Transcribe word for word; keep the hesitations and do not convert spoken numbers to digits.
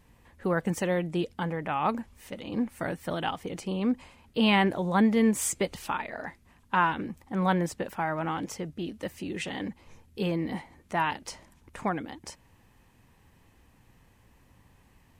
who are considered the underdog, fitting for a Philadelphia team, and London Spitfire. Um, and London Spitfire went on to beat the Fusion in that tournament.